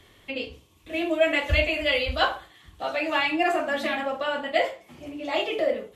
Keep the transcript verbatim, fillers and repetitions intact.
Tree മുഴുവൻ decorate ചെയ്ത് കഴിയുമ്പോൾ പപ്പയ്ക്ക് ഭയങ്കര സന്തോഷമാണ്. പപ്പ വന്നിട്ട് എനിക്ക് ലൈറ്റ് ഇട്ട് തരും.